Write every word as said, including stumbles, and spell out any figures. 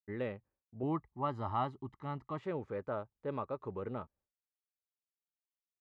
व्हडलें बोट वा जहाज उदकांत कशें उफेंता तें म्हाका खबर ना.